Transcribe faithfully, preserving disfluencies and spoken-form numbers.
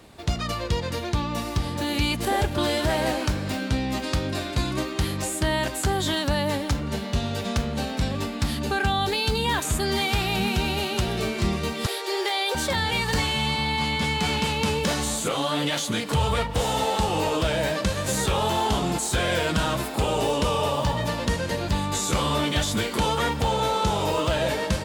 Вітер пливе, серце живе, промінь ясний, день чарівний. Соняшникове поле, сонце навколо, соняшникове поле.